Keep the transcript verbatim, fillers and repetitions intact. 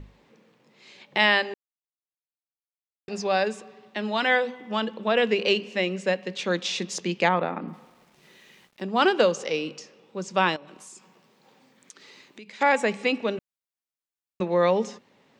And was, and what are, one, what are the eight things that the church should speak out on? And one of those eight was violence. Because I think when the world,